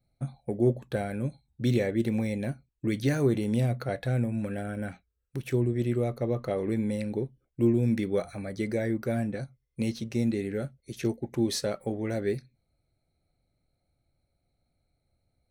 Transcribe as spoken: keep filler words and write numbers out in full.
Ogwokutaano bbiri abiri mu ena lwe gyawera emyaka ataano mu munaana Bukyolubiri lwa Kabaka olw'Emmengo lulumbibwa amagye ga Uganda n'ekigendererwa eky'okutuusa obulabe